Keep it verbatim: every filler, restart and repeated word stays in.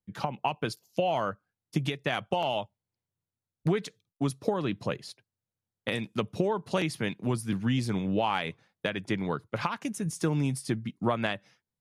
come up as far to get that ball, which was poorly placed. And the poor placement was the reason why that it didn't work. But Hockenson still needs to be, run that